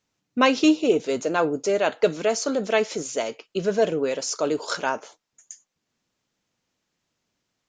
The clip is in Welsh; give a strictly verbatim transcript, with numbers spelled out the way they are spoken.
Mae hi hefyd yn awdur ar gyfres o lyfrau ffiseg i fyfyrwyr ysgol uwchradd.